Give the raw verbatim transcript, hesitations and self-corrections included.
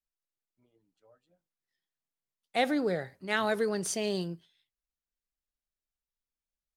Everywhere. Now everyone's saying